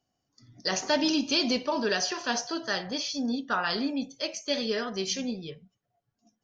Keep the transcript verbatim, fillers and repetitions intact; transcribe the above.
La stabilité dépend de la surface totale définie par la limite extérieure des chenilles.